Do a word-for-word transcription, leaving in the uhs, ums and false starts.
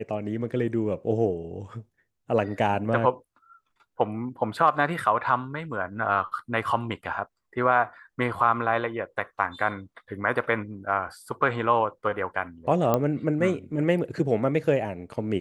ตอนนี้มันก็เลยดูแบบโอ้โหอลังการมากแต่ผมผมผมชอบนะที่เขาทำไม่เหมือนเอ่อในคอมิกอะครับที่ว่ามีความรายละเอียดแตกต่างกันถึงแม้จะเป็นเอ่อซูเปอร์ฮีโร่ตัวเดียวกันเลยอ๋อเหรอมันมันไม่อืมมันไม่เหมือนคือผมมันไม่เคยอ่านคอมิก